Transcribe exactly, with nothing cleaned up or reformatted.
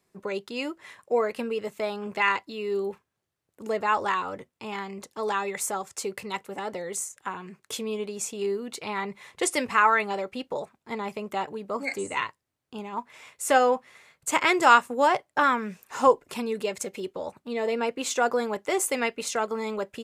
break you, or it can be the thing that you live out loud and allow yourself to connect with others. Um, community's huge, and just empowering other people. And I think that we both yes. do that, you know? So to end off, what um, hope can you give to people? You know, they might be struggling with this. They might be struggling with P